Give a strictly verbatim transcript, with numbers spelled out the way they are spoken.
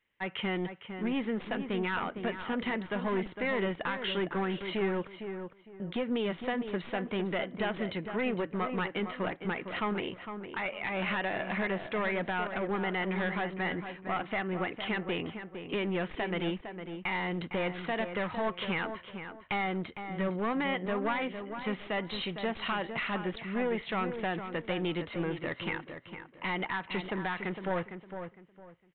I can, I can reason something out, something but sometimes out. the Holy Spirit is actually going to give me a sense of something that doesn't agree with what my intellect might tell me. I, I had a, heard a story about a woman and her husband. Well, a family went camping in Yosemite, and they had set up their whole camp. And the woman, the wife, just said she just had had this really strong sense that they needed to move their camp. And after some back and forth,